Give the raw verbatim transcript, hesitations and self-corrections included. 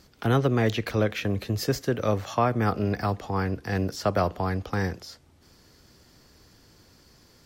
Another major collection consisted of high mountain alpine and subalpine plants.